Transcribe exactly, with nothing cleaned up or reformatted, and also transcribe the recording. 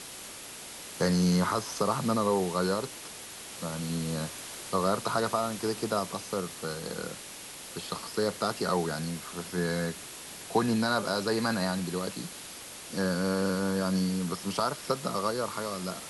يعني حاسس الصراحة ان انا لو غيرت، يعني لو غيرت حاجة فعلا كده كده هتأثر في في الشخصية بتاعتي، او يعني في, في كوني ان انا ابقى زي ما انا يعني دلوقتي. آه يعني بس مش عارف تصدق اغير حاجة ولا لا.